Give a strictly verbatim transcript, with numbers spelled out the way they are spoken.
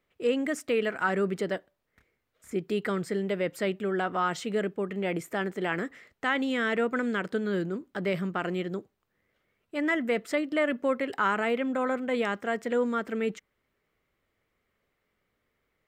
ഏംഗസ് Taylor ആരോപിച്ചത്. City കൗൺസിലിൻ്റെ വെബ്സൈറ്റിലുള്ള വാർഷിക റിപ്പോർട്ടിൻ്റെ അടിസ്ഥാനത്തിലാണ് താൻ ഈ ആരോപണം നടത്തുന്നതെന്നും അദ്ദേഹം പറഞ്ഞിരുന്നു. എന്നാൽ വെബ്സൈറ്റിലെ റിപ്പോർട്ടിൽ ആറായിരം ഡോളറിൻ്റെ യാത്രാച്ചെലവ് മാത്രമേ